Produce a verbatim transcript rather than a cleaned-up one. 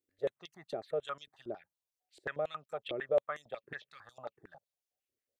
ଯେତିକି ଚାଷ ଜମି ଥିଲା, ସେମାନଙ୍କ ଚଳିବା ପାଇଁ ଯଥେଷ୍ଟ ହେଉନଥିଲା।